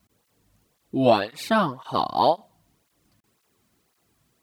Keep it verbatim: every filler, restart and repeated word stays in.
晚上好。